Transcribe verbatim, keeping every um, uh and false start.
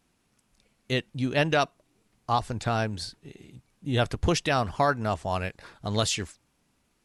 it you end up oftentimes you have to push down hard enough on it unless you're